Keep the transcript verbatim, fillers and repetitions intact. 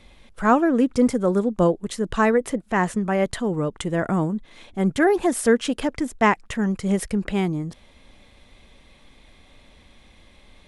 Prowler leaped into the little boat which the pirates had fastened by a tow rope to their own, and during his search he kept his back turned to his companions.